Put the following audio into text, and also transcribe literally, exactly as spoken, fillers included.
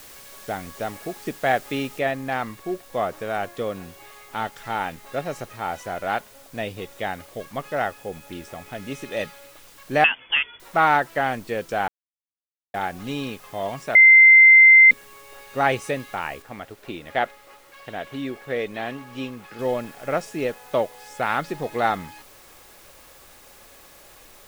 สั่งจำคุกสิบแปดปีแกนนำผู้ก่อจลาจลอาคารรัฐสภาสหรัฐในเหตุการณ์หกมกราคมปีสองพันยี่สิบเอ็ดและปาการเจรจาการหนี้ของสหรัฐใกล้เส้นตายเข้ามาทุกทีนะครับขณะที่ยูเครนนั้นยิงโดรนรัสเซียตกสามสิบหกลำ